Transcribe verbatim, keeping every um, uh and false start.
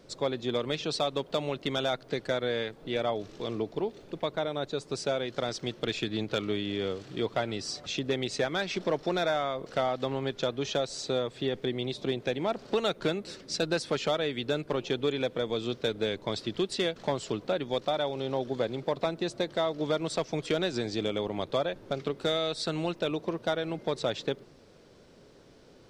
colegilor mei și o să adoptăm ultimele acte care erau în lucru, după care în această seară îi transmit președintelui Iohannis și demisia mea și propunerea ca domnul Mircea Dușa să fie prim-ministru interimar până când se desfășoară evident procedurile prevăzute de Constituție, consultări, votarea unui nou guvern. Important este ca guvernul să funcționeze în zilele următoare, pentru că sunt multe lucruri care nu pot să aștepte.